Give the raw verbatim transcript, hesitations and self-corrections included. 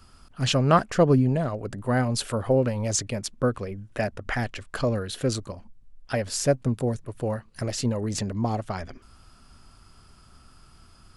I shall not trouble you now with the grounds for holding as against Berkeley that the patch of color is physical. I have set them forth before, and I see no reason to modify them.